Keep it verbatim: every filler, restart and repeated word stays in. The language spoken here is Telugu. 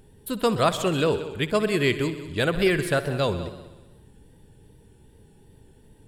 ప్రస్తుతం రాష్ట్రంలో రికవరీ రేటు ఎనభై ఏడు శాతంగా ఉంది.